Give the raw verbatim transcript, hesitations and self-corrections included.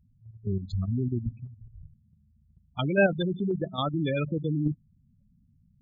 ജ്ഞാനം ലഭിക്കും. അങ്ങനെ അദ്ദേഹത്തിന് ആദ്യം നേരത്തെ തന്നെ